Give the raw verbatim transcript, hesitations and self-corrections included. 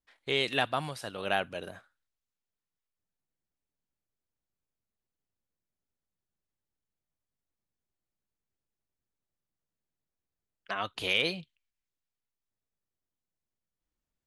Eh, las vamos a lograr, ¿verdad? Ah, ok.